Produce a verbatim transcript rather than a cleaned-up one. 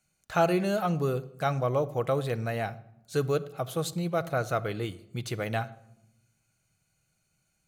थारैनो आंबो गांबाल' भटआव जेन्नाया जोबोद आफस'सनि बाथ्रा जाबायलै मिथिबायना।